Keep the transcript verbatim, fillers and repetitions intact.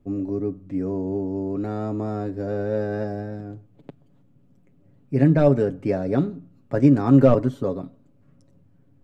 ஓம் குருப்யோ நமக. இரண்டாவது அத்தியாயம் பதினான்காவது ஸ்லோகம்.